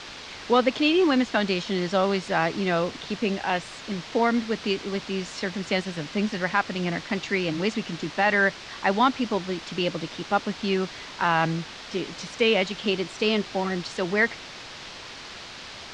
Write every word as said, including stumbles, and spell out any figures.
Well, the Canadian Women's Foundation is always, uh, you know, keeping us informed with the with these circumstances and things that are happening in our country and ways we can do better. I want people to to be able to keep up with you, um, to, to stay educated, stay informed. So where